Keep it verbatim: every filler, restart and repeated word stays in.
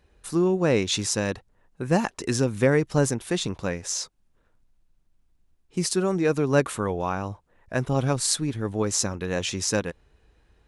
flew away, she said. "That is a very pleasant fishing place." He stood on the other leg for a while, and thought how sweet her voice sounded as she said it.